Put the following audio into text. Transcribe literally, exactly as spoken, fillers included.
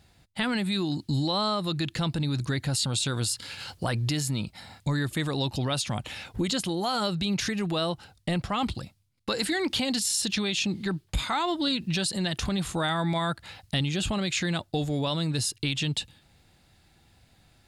How many of you love a good company with great customer service like Disney or your favorite local restaurant? We just love being treated well and promptly. But if you're in Candace's situation, you're probably just in that twenty-four hour mark and you just want to make sure you're not overwhelming this agent.